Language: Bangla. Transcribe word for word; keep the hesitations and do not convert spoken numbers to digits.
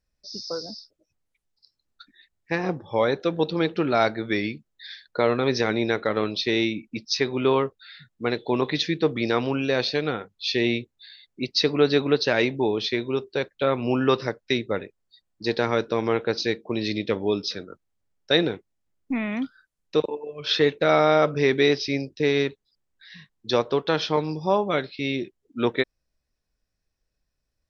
কি করবে? হ্যাঁ, ভয় তো প্রথমে একটু লাগবেই। কারণ আমি জানি না, কারণ সেই ইচ্ছেগুলোর মানে কোনো কিছুই তো বিনামূল্যে আসে না। সেই ইচ্ছেগুলো যেগুলো চাইবো সেগুলোর তো একটা মূল্য থাকতেই পারে, যেটা হয়তো আমার কাছে এক্ষুনি জিনিসটা বলছে না, তাই না? হুম। তো সেটা ভেবে চিন্তে যতটা সম্ভব আর কি, লোকে